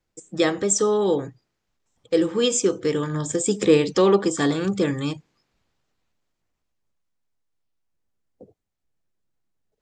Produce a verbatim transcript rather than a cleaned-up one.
Ya empezó el juicio, pero no sé si creer todo lo que sale en internet.